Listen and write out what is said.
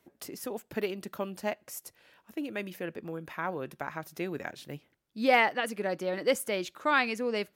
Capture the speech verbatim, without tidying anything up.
to sort of put it into context, I think it made me feel a bit more empowered about how to deal with it, actually. Yeah, that's a good idea. And at this stage, crying is all they've